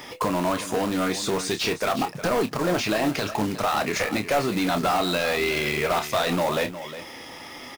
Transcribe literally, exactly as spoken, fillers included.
non ho i fondi, non ho risorse eccetera, ma però il problema ce l'hai anche al contrario, cioè nel caso di Nadal e Rafa e Nole